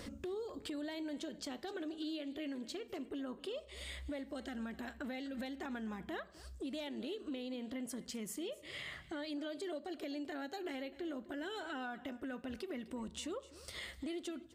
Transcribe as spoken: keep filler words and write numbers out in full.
To queue line నుంచి వచ్చాక మనం ఈ ఎంట్రీ నుంచి టెంపుల్లోకి వెళ్ళిపోతాం అనమాట వెల్ వెళ్తామన్నమాట ఇదే అండి మెయిన్ ఎంట్రన్స్ వచ్చేసి. ఇందులోంచి లోపలికి వెళ్ళిన తర్వాత డైరెక్ట్ లోపల టెంపుల్ లోపలికి వెళ్ళిపోవచ్చు. దీని చుట్టూ